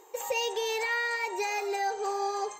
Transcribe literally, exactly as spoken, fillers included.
से गिरा जल हो।